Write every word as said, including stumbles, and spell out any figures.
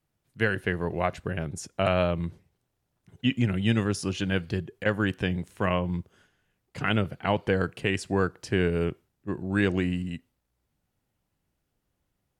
very favorite watch brands. Um, you, you know, Universal Genève did everything from kind of out there casework to really